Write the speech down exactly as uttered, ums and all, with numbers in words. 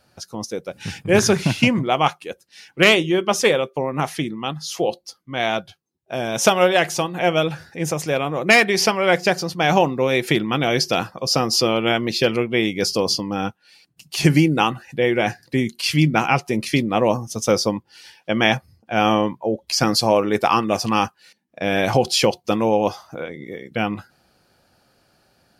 konstigt. Det är så himla vackert. Det är ju baserat på den här filmen SWAT med eh, Samuel Jackson är väl insatsledaren då. Nej, det är Samuel Jackson som är Hondo i filmen, ja just det. Och sen så är det Michelle Rodriguez då som är kvinnan. Det är ju det. Det är ju kvinna, alltid en kvinna då så att säga som är med. Um, och sen så har du lite andra sådana eh, hotshotten då. Eh, den